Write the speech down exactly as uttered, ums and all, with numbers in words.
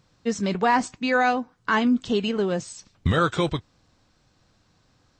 News Midwest Bureau, I'm Katie Lewis. Maricopa